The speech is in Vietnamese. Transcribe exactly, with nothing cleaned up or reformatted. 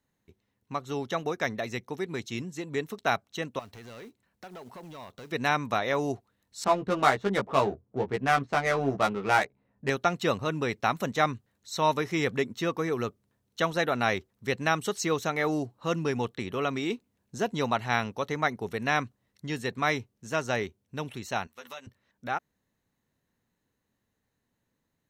Mặc dù trong bối cảnh đại dịch cô vít mười chín diễn biến phức tạp trên toàn thế giới, tác động không nhỏ tới Việt Nam và e u, song thương mại xuất nhập khẩu của Việt Nam sang e u và ngược lại đều tăng trưởng hơn mười tám phần trăm so với khi hiệp định chưa có hiệu lực. Trong giai đoạn này, Việt Nam xuất siêu sang e u hơn mười một tỷ đô la Mỹ. Rất nhiều mặt hàng có thế mạnh của Việt Nam như dệt may, da giày, nông thủy sản, vân vân đã